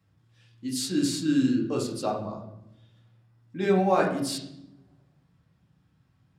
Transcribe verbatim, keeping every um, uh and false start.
一次是二十张嘛，另外一次